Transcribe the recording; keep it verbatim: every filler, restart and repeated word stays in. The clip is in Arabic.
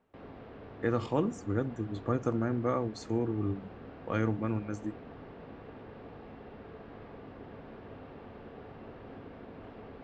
ايه ده خالص بجد، وسبايدر مان بقى وثور وال- وايرون مان والناس دي.